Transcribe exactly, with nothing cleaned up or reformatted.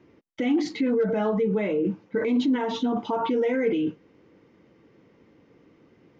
Thanks to Rebelde Way, her international popularity